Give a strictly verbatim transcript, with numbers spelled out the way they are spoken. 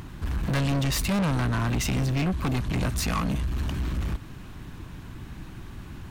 dall'ingestione all'analisi e sviluppo di applicazioni.